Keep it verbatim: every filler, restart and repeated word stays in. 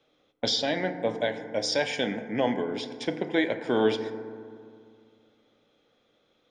Assignment of accession numbers typically occurs